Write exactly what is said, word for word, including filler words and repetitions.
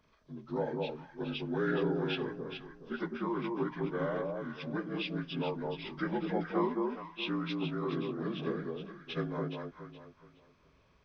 and the drugs, but it's way overshadowed. Think of pure as Breaking Bad meets Witness meets Narcos. Okay, look for Kurt. Series premieres Wednesday, ten nine.